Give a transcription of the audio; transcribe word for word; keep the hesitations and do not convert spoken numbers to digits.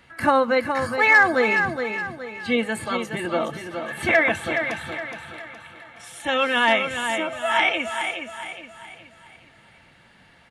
COVID, COVID clearly, clearly, Jesus loves Jesus me the most. Seriously. Seriously. So nice. So nice. So nice.